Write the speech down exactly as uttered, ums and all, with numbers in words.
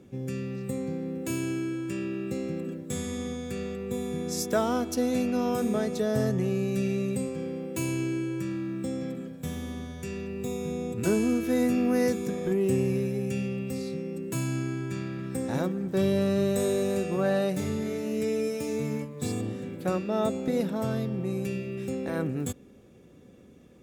Starting on my journey, moving with the breeze and big waves come up behind me and